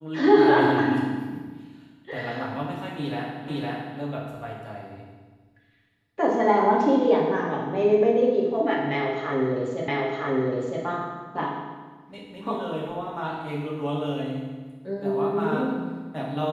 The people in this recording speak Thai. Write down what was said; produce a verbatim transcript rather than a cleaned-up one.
ต้องรีบพาไปหาแต่หลังๆก็ไม่ค่อยมีแล้วมีแล้วเริ่มแบบสบายใจแต่แสดงว่าที่เลี้ยงมาแบบไม่ได้ไม่ได้มีพวกแบบแมวพันธุ์เลยใช่ปะแบบไม่ไม่เพราะมีเลยเพราะว่ามาเองล้วนๆเลยอืแต่ว่ามาแบมบเรา